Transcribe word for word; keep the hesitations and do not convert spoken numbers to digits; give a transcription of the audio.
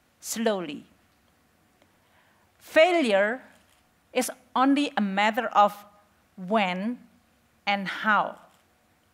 slowly. Failure is only a matter of when and how.